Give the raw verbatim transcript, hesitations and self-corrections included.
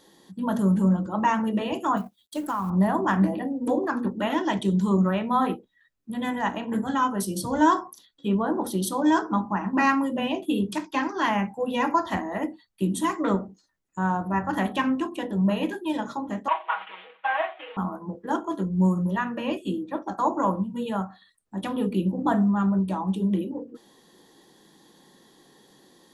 Nhưng mà thường thường là cỡ ba mươi bé thôi, chứ còn nếu mà để đến bốn năm mươi bé là trường thường rồi em ơi. Cho nên là em đừng có lo về sĩ số lớp. Thì với một sĩ số lớp mà khoảng ba mươi bé thì chắc chắn là cô giáo có thể kiểm soát được à, và có thể chăm chút cho từng bé. Tất nhiên là không thể tốt bằng trường quốc tế, khi mà một lớp có từ mười mười lăm bé thì rất là tốt rồi. Nhưng bây giờ trong điều kiện của mình mà mình chọn trường điểm